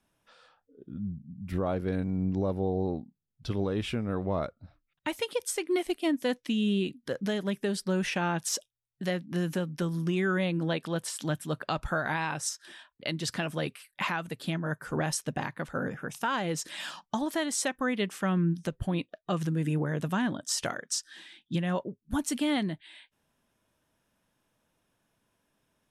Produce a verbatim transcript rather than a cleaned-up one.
drive-in level titillation or what? I think it's significant that the, the, the like those low shots, that the, the the leering, like let's let's look up her ass and just kind of like have the camera caress the back of her her thighs. All of that is separated from the point of the movie where the violence starts. You know, once again,